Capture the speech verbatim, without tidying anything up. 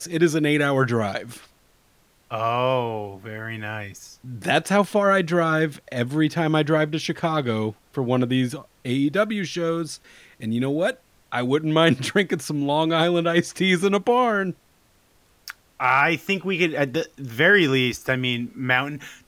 It is an eight-hour drive. Oh, very nice. That's how far I drive every time I drive to Chicago for one of these A E W shows. And you know what? I wouldn't mind drinking some Long Island iced teas in a barn. I think we could, at the very least, I mean, Mountain.